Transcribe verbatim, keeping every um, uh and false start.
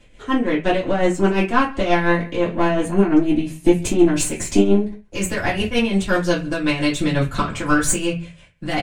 hundred, but it was, when I got there, it was, I don't know, maybe fifteen or sixteen. Is there anything in terms of the management of controversy that